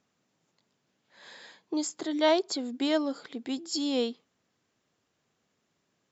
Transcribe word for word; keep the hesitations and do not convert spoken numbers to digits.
не стреляйте в белых лебедей